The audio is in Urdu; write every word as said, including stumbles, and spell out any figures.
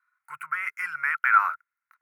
کتب علم قرات۔